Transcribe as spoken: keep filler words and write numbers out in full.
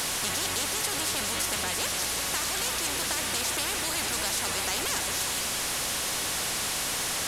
এটি যদি সে বুঝতে পারে তাহলে কিন্তু তার দেশ প্রেমে বহিঃপ্রকাশ হবে, তাই না?